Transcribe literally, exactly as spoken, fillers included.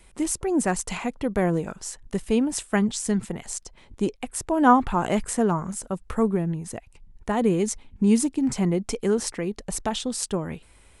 This brings us to Hector Berlioz, the famous French symphonist, the exponent par excellence of programme music, that is, music intended to illustrate a special story.